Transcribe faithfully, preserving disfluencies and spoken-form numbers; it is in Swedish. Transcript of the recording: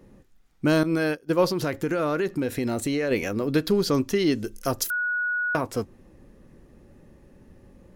Men eh, det var som sagt rörigt med finansieringen och det tog sån tid att f- att